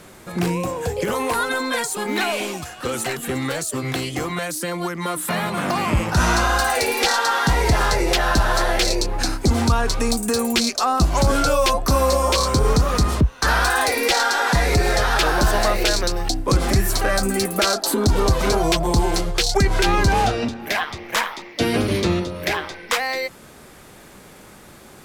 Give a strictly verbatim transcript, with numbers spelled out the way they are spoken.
Me, you don't wanna mess with me, cause if you mess with me, you're messing with my family. Ay, ay, ay, ay. You might think that we are all loco. Ay, ay, ay. Family. But this family back to the global. We blow it.